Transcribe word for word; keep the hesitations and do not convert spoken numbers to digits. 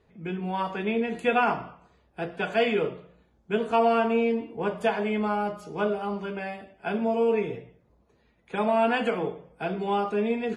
بالمواطنين الكرام التقيد بالقوانين والتعليمات والأنظمة المرورية. كما ندعو المواطنين